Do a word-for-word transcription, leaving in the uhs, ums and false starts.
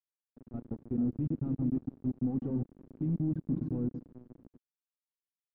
was wir noch nie getan haben, wirklich so Mojo, klingt gut, gutes Holz.